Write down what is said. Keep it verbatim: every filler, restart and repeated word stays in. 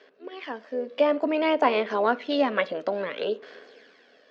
ไม่ค่ะคือแก้มก็ไม่แน่ใจไงคะว่าพี่อะหมายถึงตรงไหน